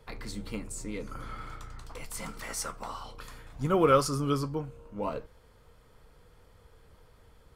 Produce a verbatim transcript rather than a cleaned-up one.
Because you can't see it. It's invisible. You know what else is invisible? What?